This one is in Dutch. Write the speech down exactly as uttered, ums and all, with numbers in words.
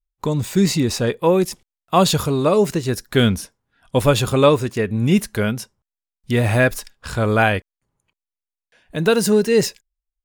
Confucius zei ooit, als je gelooft dat je het kunt, of als je gelooft dat je het niet kunt, je hebt gelijk. En dat is hoe het is.